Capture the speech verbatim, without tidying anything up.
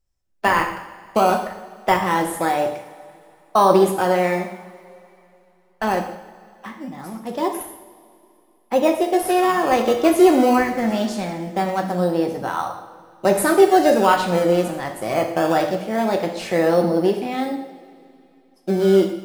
back book that has like all these other, uh, I don't know, I guess, I guess you could say that, like it gives you more information than what the movie is about. Like some people just watch movies and that's it, but like if you're like a true movie fan, you